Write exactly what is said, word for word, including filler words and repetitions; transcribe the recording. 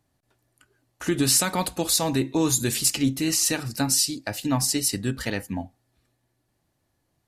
Plus de cinquante pour cent des hausses de fiscalité servent ainsi à financer ces deux prélèvements.